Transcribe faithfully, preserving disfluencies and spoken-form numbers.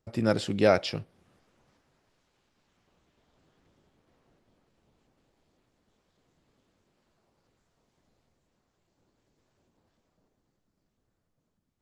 Pattinare sul ghiaccio.